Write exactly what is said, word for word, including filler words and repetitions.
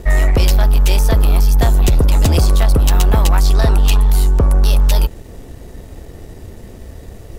Your bitch fucking dick sucking and she stuffing. Can't believe she trust me, I don't know why she love me.